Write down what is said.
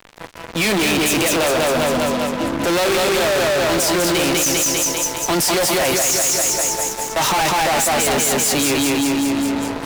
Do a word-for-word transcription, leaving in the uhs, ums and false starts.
You need to get lower. The lower you go, onto your knees, onto your face, the higher Christ is to you.